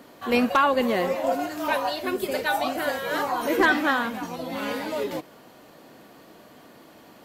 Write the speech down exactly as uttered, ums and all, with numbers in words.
เล็งเป้ากันใหญ่ฝั่งนี้ทำกิจกรรมไหมคะไม่ทำค่ะ